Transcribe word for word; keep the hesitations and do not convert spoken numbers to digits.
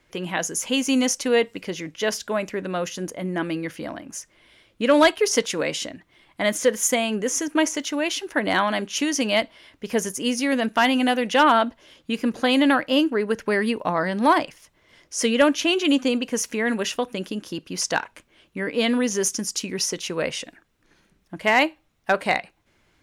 Thing has this haziness to it because you're just going through the motions and numbing your feelings. You don't like your situation. And instead of saying, this is my situation for now and I'm choosing it because it's easier than finding another job, you complain and are angry with where you are in life. So you don't change anything because fear and wishful thinking keep you stuck. You're in resistance to your situation. Okay? Okay.